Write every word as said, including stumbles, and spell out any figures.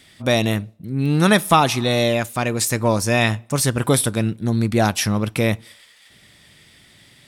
Bene, non è facile fare queste cose, eh. Forse è per questo che non mi piacciono, perché